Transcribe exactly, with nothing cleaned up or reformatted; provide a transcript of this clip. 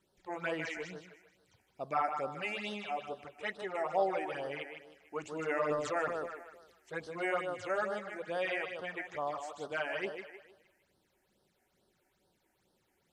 explanation about the meaning of the particular holy day which we are observing. Since we are observing the day of Pentecost today,